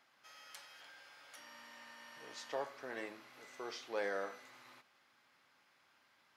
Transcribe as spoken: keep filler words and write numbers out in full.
We'll start printing the first layer